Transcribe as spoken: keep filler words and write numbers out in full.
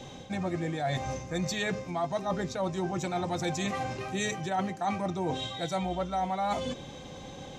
बघितलेली आहे। त्यांची एक माफक अपेक्षा होती उपोषणाला बसायची की जे आम्ही काम करतो त्याचा मोबदला आम्हाला